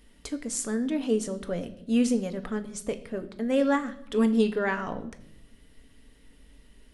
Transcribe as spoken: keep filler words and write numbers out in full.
took a slender hazel twig, using it upon his thick coat, and they laughed when he growled.